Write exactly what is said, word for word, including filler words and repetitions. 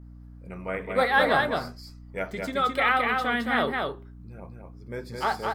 in a way. Wait, hang on, hang on. Yeah. Did yeah. you not Did get, you out, get out and try and help? help? No, no. The emergency I, I,